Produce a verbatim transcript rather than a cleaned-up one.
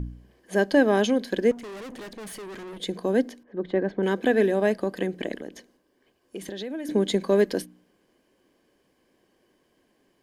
Zato je važno utvrditi je li tretman siguran i učinkovit, zbog čega smo napravili ovaj Cochrane pregled. Istraživali smo učinkovitost